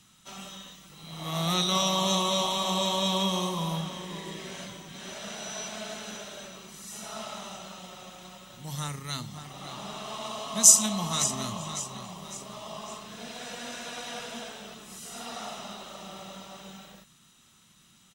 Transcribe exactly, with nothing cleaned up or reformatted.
محرم مثل محرم